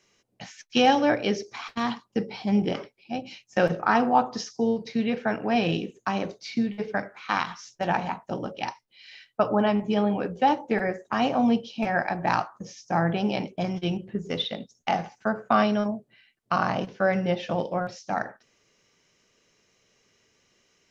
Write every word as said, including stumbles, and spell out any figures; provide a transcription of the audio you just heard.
A scalar is path dependent, okay? So if I walk to school two different ways, I have two different paths that I have to look at. But when I'm dealing with vectors, I only care about the starting and ending positions, F for final, I for initial or start.